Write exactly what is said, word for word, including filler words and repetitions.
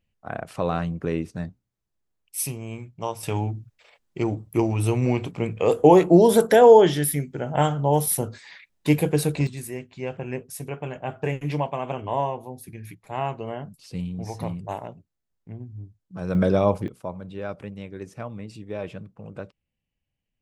a falar inglês, né? Sim, nossa, eu, eu, eu uso muito, pra, eu, eu uso até hoje, assim, pra, ah, nossa, o que que a pessoa quis dizer aqui? Apre- Sempre apre- aprende uma palavra nova, um significado, né? Sim, Um sim. vocabulário. Uhum. Mas a melhor vi- forma de aprender inglês é realmente viajando para um lugar